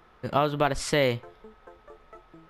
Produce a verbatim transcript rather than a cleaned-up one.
I was about to say.